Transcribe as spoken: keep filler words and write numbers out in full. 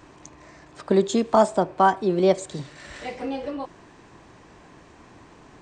включи паста по ивлевски